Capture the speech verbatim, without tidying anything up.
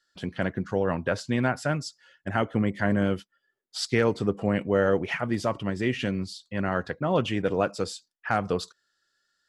and kind of control our own destiny in that sense? And how can we kind of scale to the point where we have these optimizations in our technology that lets us have those